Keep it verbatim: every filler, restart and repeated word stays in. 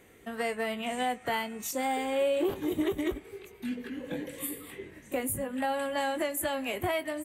Về về nghĩa là tàn cháy. Càng sớm lâu lâu thêm sâu nghĩ thấy tâm